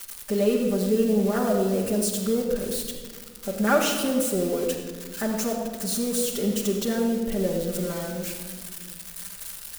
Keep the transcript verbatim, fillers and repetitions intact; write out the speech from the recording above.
The lady was leaning warily against the doorpost, but now she came forward and dropped exhausted into the downy pillows of the lounge.